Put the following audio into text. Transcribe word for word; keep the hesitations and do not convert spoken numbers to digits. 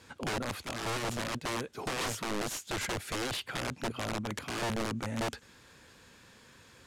und auf der anderen Seite hohe solistische Fähigkeiten, gerade bei Cranial Band.